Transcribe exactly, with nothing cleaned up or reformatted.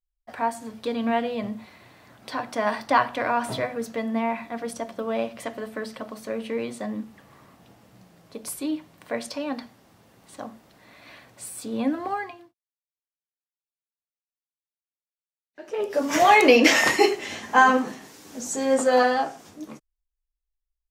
The process of getting ready, and talked to Doctor Oster, who's been there every step of the way except for the first couple surgeries, and get to see firsthand. So, see you in the morning. Okay, good morning. um, this is a. Uh,